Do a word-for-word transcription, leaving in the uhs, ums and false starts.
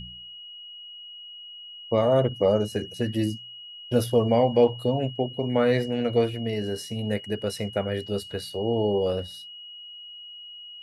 Claro, claro. Você você diz transformar o balcão um pouco mais num negócio de mesa, assim, né? Que dê pra sentar mais de duas pessoas.